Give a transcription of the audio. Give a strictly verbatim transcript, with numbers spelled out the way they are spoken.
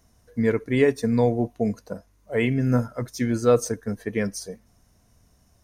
мероприятий нового пункта, а именно активизация Конференции.